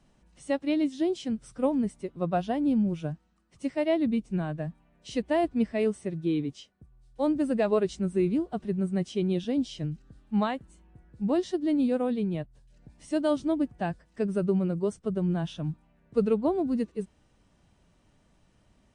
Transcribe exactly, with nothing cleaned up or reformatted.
Вся прелесть женщин в скромности, в обожании мужа. Втихаря любить надо, считает Михаил Сергеевич. Он безоговорочно заявил о предназначении женщин. Мать. Больше для нее роли нет. Все должно быть так, как задумано Господом нашим. По-другому будет из...